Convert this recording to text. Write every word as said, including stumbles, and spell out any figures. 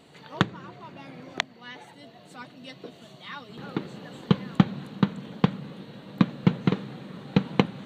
Oh, I thought back and forth blasted so I can get the finale. Oh,